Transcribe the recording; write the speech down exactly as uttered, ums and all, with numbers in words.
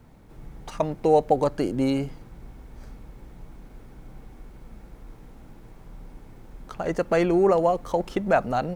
ทำตัวปกติดีใครจะไปรู้ล่ะว่าเขาคิดแบบนั้น